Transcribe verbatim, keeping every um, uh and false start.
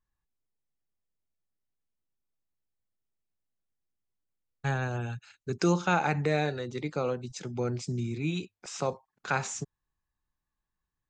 Nah, betul Kak ada. Nah, jadi kalau di Cirebon sendiri sop khas